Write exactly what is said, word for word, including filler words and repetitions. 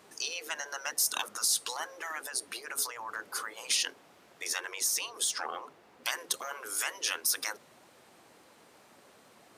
even in the midst of the splendor of his beautifully ordered creation. These enemies seem strong, bent on vengeance against